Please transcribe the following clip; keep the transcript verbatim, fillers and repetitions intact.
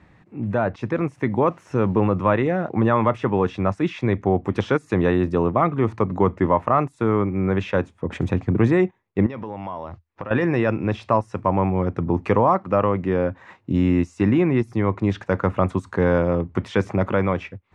Да, четырнадцатый год был на дворе. У меня он вообще был очень насыщенный по путешествиям. Я ездил и в Англию в тот год, и во Францию навещать, в общем, всяких друзей. И мне было мало. Параллельно я начитался, по-моему, это был Керуак в дороге, и Селин, есть у него книжка такая французская «Путешествие на край ночи».